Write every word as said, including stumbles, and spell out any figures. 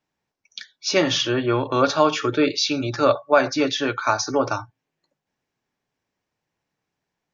现时由俄超球队辛尼特外借至卡斯洛达。